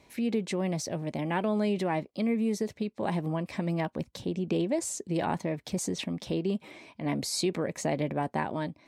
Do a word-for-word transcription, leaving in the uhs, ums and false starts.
for you to join us over there. Not only do I have interviews with people, I have one coming up with Katie Davis, the author of Kisses from Katie, and I'm super excited about that one.